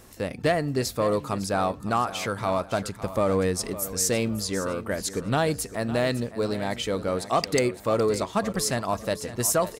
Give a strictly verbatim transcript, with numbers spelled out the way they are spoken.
thing. Then this photo comes out, not sure how authentic the photo is. It's the same, zero regrets, good night. And then Willie Macchio goes, update, photo is one hundred percent authentic. The self